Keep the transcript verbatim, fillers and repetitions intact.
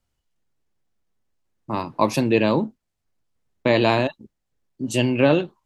हाँ, ऑप्शन दे रहा हूँ। पहला है जनरल,